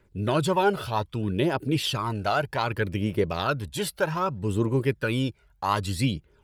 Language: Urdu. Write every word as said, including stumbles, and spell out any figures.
نوجوان خاتون نے اپنی شاندار کارکردگی کے بعد جس طرح بزرگوں کے تئیں عاجزی